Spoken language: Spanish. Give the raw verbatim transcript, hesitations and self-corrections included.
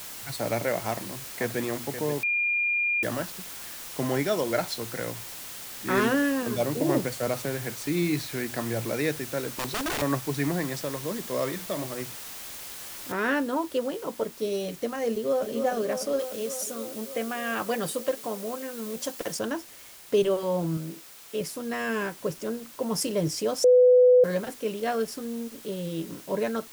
empezar a rebajarlo, que tenía un poco, ¿qué se llama esto? Como hígado graso, creo. Y ah, mandaron como uh. a empezar a hacer ejercicio y cambiar la dieta y tal. Entonces, pero nos pusimos en esa los dos y todavía estamos ahí. Ah, no, qué bueno, porque el tema del hígado, hígado graso es un tema, bueno, súper común en muchas personas, pero es una cuestión como silenciosa. El problema es que el hígado es un eh, órgano